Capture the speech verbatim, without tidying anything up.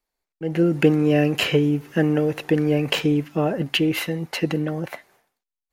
Middle Binyang Cave and North Binyang Cave are adjacent to the north.